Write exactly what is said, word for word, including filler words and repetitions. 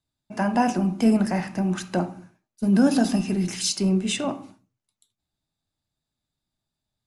Дандаа л үнэтэйг нь гайхдаг мөртөө зөндөө л олон хэрэглэгчтэй юм биш үү?